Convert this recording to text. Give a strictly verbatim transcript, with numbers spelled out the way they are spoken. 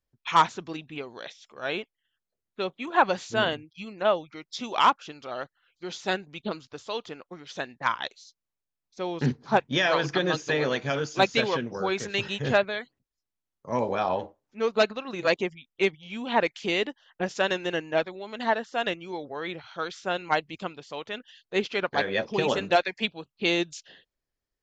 possibly be a risk, right? So if you have a Mm. son, you know your two options are your son becomes the Sultan or your son dies. So it was cut and Yeah, I was run gonna among the say, women. like, how does Like they were succession work if? poisoning each other. Oh wow. No, like literally, like if y- if you had a kid, a son, and then another woman had a son, and you were worried her son might become the Sultan, they straight up Oh like yeah, kill poisoned him. other people's kids.